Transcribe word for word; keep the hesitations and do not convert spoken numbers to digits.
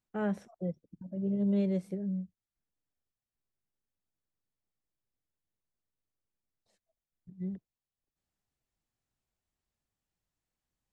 ああ、そうです。なんか有名ですよね。ね